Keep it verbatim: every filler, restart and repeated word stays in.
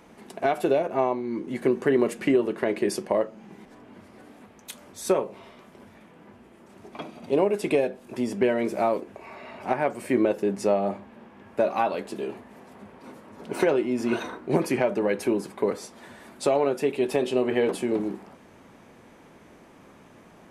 After that, um, you can pretty much peel the crankcase apart. So, in order to get these bearings out, I have a few methods uh, that I like to do. They're fairly easy, once you have the right tools, of course. So I want to take your attention over here to